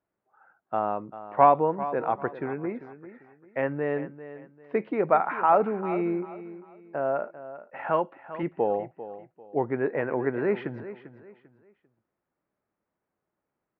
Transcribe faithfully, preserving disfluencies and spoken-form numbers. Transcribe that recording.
um, problems and opportunities, and then thinking about how do we uh, help people organi- and organizations